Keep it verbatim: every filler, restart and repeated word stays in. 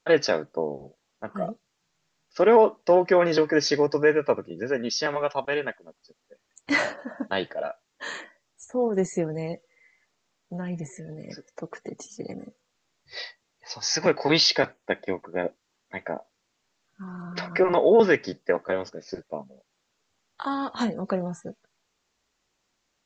れちゃうと、なんか、はい。それを東京に上京で仕事で出た時に全然西山が食べれなくなっちゃって、ないから。そうですよね。ないですよね。太くて縮れ麺。そう、すごい恋しかった記憶が、なんか、東京あの大関ってわかりますかね、スーパーの。あ。ああ、はい、わかります。